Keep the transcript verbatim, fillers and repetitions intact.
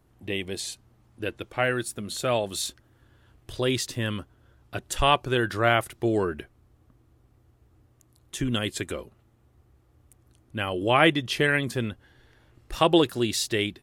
Davis, that the Pirates themselves placed him atop their draft board two nights ago. Now, why did Cherington publicly state